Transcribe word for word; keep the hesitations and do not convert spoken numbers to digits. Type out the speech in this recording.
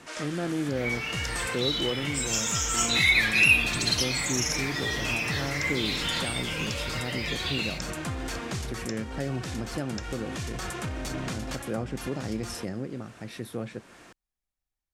哎，那那个德国的那个呃比如说去猪肘的话，它会加一些其他的一些配料，就是它用什么酱呢？或者是嗯，它主要是主打一个咸味嘛，还是说是